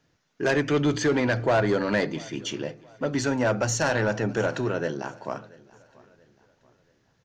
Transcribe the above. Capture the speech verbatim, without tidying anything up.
La riproduzione in acquario non è difficile, ma bisogna abbassare la temperatura dell'acqua.